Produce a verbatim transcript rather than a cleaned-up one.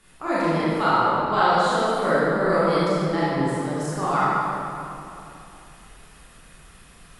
Argument followed while a chauffeur burrowed into the mechanism of his car.